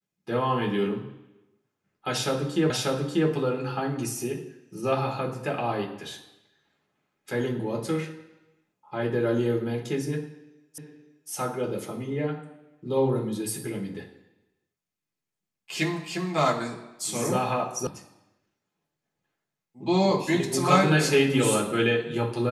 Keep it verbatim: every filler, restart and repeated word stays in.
Devam ediyorum. Aşağıdaki, aşağıdaki yapıların hangisi Zaha Hadid'e aittir? Fellingwater, Heydar Aliyev Merkezi, Sagrada Familia, Louvre Müzesi Piramidi. Kim kimdi abi soru? Zaha. Zaha. Bu büyük ihtimalle şey diyorlar, böyle yapılar